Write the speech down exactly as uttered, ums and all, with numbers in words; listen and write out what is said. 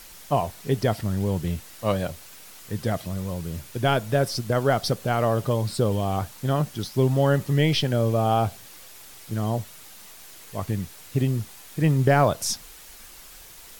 Oh, it definitely will be. Oh, yeah. It definitely will be. But that that's that wraps up that article. So, uh, you know, just a little more information of, uh, you know, fucking hidden, hidden ballots.